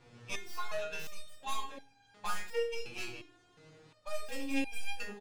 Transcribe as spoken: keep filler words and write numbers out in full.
inside of the sheep's clothing by taking heed. By taking heed